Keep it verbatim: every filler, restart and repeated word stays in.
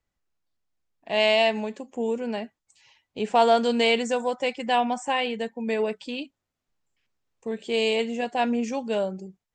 É muito puro, né? E falando neles, eu vou ter que dar uma saída com o meu aqui, porque ele já tá me julgando.